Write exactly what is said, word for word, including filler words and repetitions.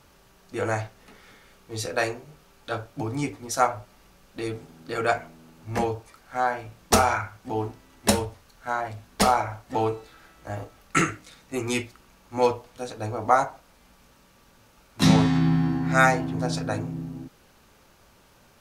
điều này. Mình sẽ đánh đập bốn nhịp như sau, đếm đều đặn. Một, hai, ba, bốn. Một, hai, ba, bốn. Đấy. Thì nhịp một ta sẽ đánh vào bát. Một, hai chúng ta sẽ đánh